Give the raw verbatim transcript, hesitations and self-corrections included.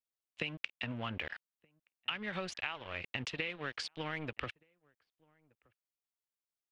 think, and wonder. I'm your host, Alloy, and today we're exploring the prof-